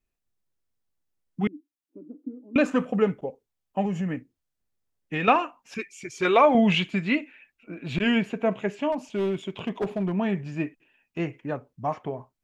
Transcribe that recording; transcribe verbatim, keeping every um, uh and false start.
Oui, c'est-à-dire qu'on laisse le problème, quoi, en résumé. Et là, c'est c'est- c'est là où je t'ai dit, euh, j'ai eu cette impression, ce, ce truc au fond de moi, il me disait, hé, regarde, barre-toi.